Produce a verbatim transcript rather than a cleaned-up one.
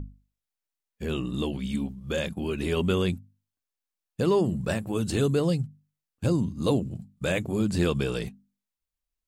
Hello, you backwood hillbilly. Hello, backwoods hillbilly. Hello, backwoods hillbilly.